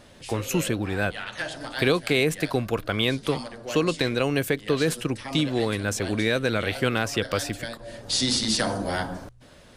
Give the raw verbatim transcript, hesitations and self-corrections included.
con su seguridad. Creo que este comportamiento solo tendrá un efecto destructivo en la seguridad de la región Asia-Pacífico.